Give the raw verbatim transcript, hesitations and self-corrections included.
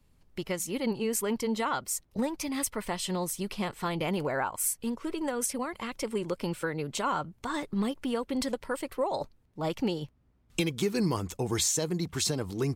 Because you didn't use LinkedIn Jobs. LinkedIn has professionals you can't find anywhere else, including those who aren't actively looking for a new job, but might be open to the perfect role, like me. In a given month, over seventy percent of LinkedIn